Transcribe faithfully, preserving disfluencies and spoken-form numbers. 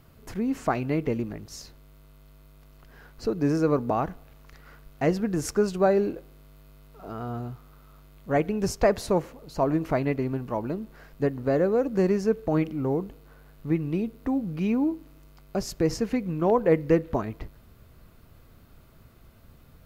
three finite elements. So this is our bar. As we discussed while uh, writing the steps of solving finite element problem, that wherever there is a point load, we need to give a specific node at that point.